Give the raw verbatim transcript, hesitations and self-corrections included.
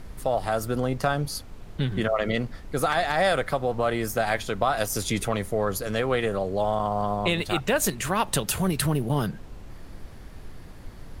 fall has been lead times. Mm-hmm. You know what I mean? Because I, I had a couple of buddies that actually bought S S G twenty-fours, and they waited a long and time. And it doesn't drop till twenty twenty-one.